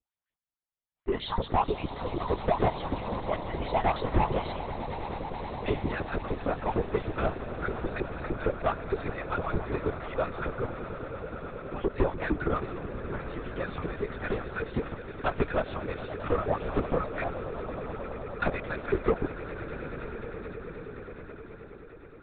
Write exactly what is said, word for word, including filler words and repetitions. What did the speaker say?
Le changement suisse et la transformation du système peut déjà largement engagé. Mais il y a cinquante-soixante ans, n'est-ce pas, que vous êtes pas que c'était vraiment une philosophie vingt-cinq ans. Montée en gamme de l'info, multiplication des expériences de vie, intégration des sites pour l'environnement local. Avec la feuille